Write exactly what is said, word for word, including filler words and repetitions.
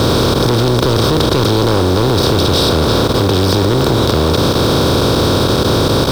Roedd yn gorfod gofio'n aml wythnos nesaf, ond oedd hi ddim yn gwybod.